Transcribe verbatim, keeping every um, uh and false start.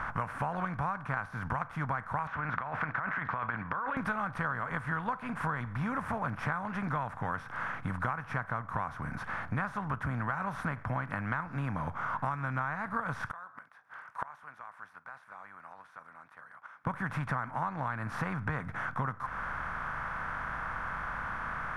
The following podcast is brought to you by Crosswinds Golf and Country Club in Burlington, Ontario. If you're looking for a beautiful and challenging golf course, you've got to check out Crosswinds. Nestled between Rattlesnake Point and Mount Nemo on the Niagara Escarpment, Crosswinds offers the best value in all of Southern Ontario. Book your tee time online and save big. Go to